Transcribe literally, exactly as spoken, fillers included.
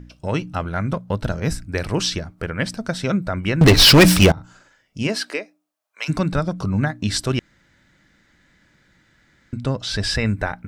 Hoy hablando otra vez de Rusia, pero en esta ocasión también de Suecia. Y es que me he encontrado con una historia ciento sesenta